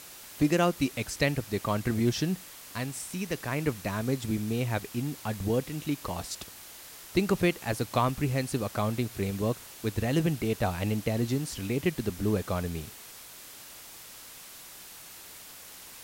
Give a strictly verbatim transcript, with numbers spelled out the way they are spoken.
figure out the extent of their contribution, and see the kind of damage we may have inadvertently caused. Think of it as a comprehensive accounting framework with relevant data and intelligence related to the blue economy.